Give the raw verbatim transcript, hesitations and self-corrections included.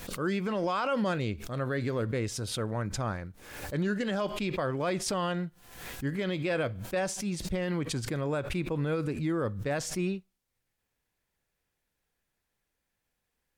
or even a lot of money on a regular basis or one time. And you're going to help keep our lights on. You're going to get a besties pin, which is going to let people know that you're a bestie.